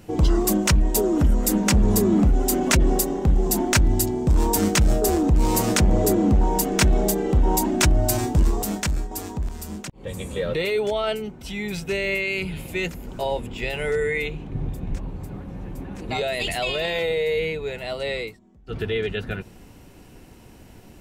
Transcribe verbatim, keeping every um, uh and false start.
Day one, Tuesday, fifth of January. We are in L A. We're in L A. So today we're just gonna